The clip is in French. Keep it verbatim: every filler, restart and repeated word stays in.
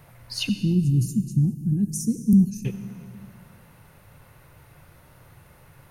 suppose le soutien à l'accès au marché.